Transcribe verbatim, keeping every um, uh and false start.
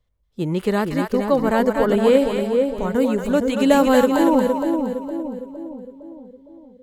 இன்னைக்கு ராத்திரி தூக்கம் வராது போலயே. படம் இவ்ளோ திகிலாவா இருக்கும்?